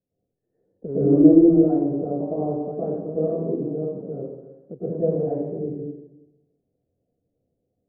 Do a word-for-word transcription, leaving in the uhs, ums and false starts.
The remaining lines are caused by the burn in the observer, but then actually